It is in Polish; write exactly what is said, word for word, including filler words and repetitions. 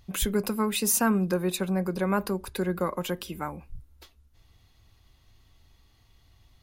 Przygotował się sam do wieczornego dramatu, który go oczekiwał.